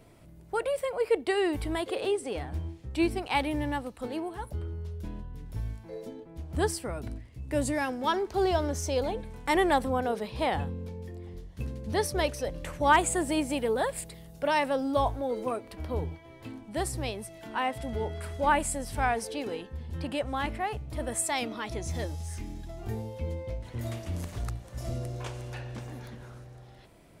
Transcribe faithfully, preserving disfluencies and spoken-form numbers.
What do you think we could do to make it easier? Do you think adding another pulley will help? This rope goes around one pulley on the ceiling and another one over here. This makes it twice as easy to lift, but I have a lot more rope to pull. This means I have to walk twice as far as Dewey to get my crate to the same height as his.